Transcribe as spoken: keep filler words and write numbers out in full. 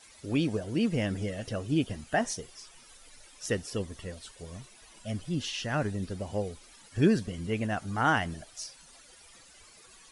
"We will leave him here till he confesses," said Silvertail Squirrel, and he shouted into the hole, "Who's been digging up my nuts?"